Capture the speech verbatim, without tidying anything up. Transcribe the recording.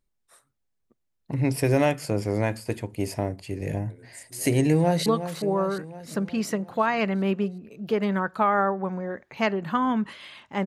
Sezen Aksu. Sezen Aksu da çok iyi sanatçıydı ya. Yavaş look yavaş for yavaş some yavaş peace and yavaş. quiet and maybe get in our car when we're headed home and